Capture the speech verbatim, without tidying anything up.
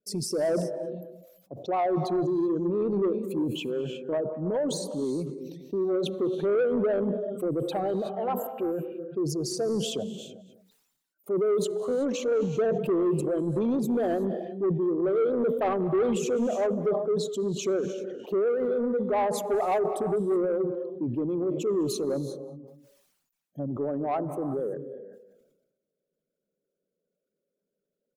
he said, applied to the immediate future, but mostly he was preparing them for the time after his ascension, for those crucial decades when these men would be laying the foundation of the Christian church, carrying the gospel out to the world, beginning with Jerusalem and going on from there.